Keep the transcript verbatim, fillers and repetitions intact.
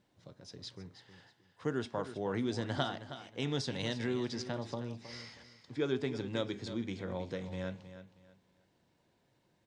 fuck, I say Spring. Critters Part Four. He was in uh, Amos and Andrew, which is kind of funny. A few other things of note because we'd be here all day, man.